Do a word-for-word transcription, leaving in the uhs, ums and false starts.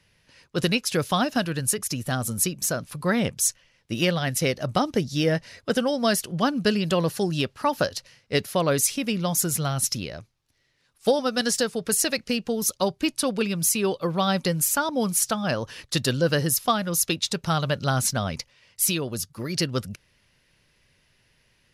With an extra five hundred sixty thousand seats up for grabs, the airline's had a bumper year with an almost one billion dollars full-year profit. It follows heavy losses last year. Former Minister for Pacific Peoples, Aupito William Seal, arrived in Samoan style to deliver his final speech to Parliament last night. Seal was greeted with